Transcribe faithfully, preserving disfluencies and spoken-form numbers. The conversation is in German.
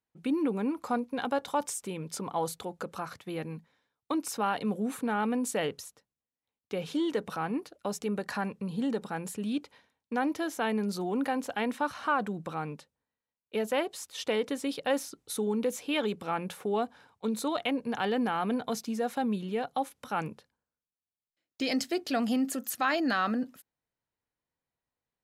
Bindungen konnten aber trotzdem zum Ausdruck gebracht werden, und zwar im Rufnamen selbst. Der Hildebrand aus dem bekannten Hildebrandslied nannte seinen Sohn ganz einfach Hadubrand. Er selbst stellte sich als Sohn des Heribrand vor, und so enden alle Namen aus dieser Familie auf Brand. Die Entwicklung hin zu zwei Namen